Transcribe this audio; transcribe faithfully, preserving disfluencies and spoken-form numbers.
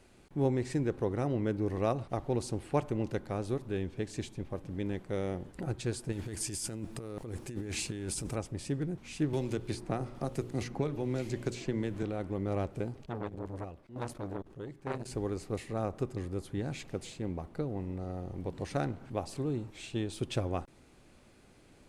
Vom extinde programul în mediul rural. Acolo sunt foarte multe cazuri de infecții. Știm foarte bine că aceste infecții sunt colective și sunt transmisibile și vom depista atât în școli, vom merge cât și în mediile aglomerate, în mediul rural. Astfel de proiecte se vor desfășura atât în județul Iași, cât și în Bacău, în Botoșani, Vaslui și Suceava.